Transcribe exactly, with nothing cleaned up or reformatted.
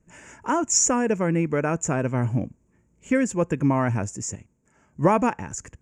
outside of our neighborhood, outside of our home. Here is what the Gemara has to say. Rabbah asked,